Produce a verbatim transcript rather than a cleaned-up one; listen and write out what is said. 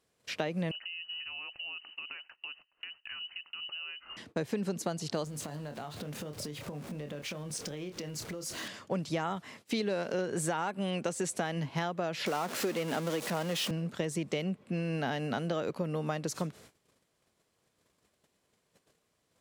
steigenden bei fünfundzwanzigtausendzweihundertachtundvierzig Punkten. Der Dow Jones dreht ins Plus. Und ja, viele äh, sagen, das ist ein herber Schlag für den amerikanischen Präsidenten. Ein anderer Ökonom meint, es kommt